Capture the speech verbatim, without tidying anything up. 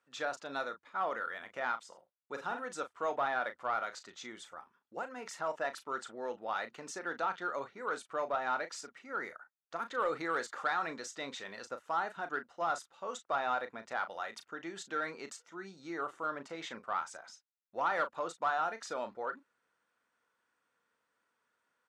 just another powder in a capsule. With hundreds of probiotic products to choose from, what makes health experts worldwide consider Doctor Ohhira's probiotics superior? Doctor Ohhira's crowning distinction is the five hundred plus postbiotic metabolites produced during its three-year fermentation process. Why are postbiotics so important?